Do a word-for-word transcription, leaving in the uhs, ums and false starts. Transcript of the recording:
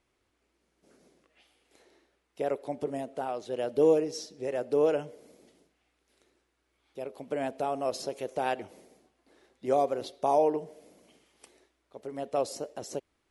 Quero cumprimentar os vereadores, vereadora. Quero cumprimentar o nosso secretário de Obras, Paulo. Cumprimentar a